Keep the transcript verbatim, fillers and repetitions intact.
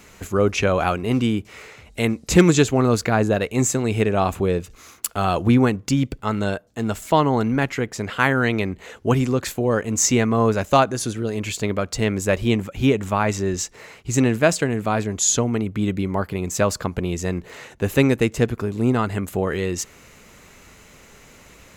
roadshow out in Indy. And Tim was just one of those guys that I instantly hit it off with. Uh, we went deep on the in the funnel and metrics and hiring and what he looks for in C M Os. I thought this was really interesting about Tim is that he inv- he advises. He's an investor and advisor in so many B two B marketing and sales companies, and the thing that they typically lean on him for is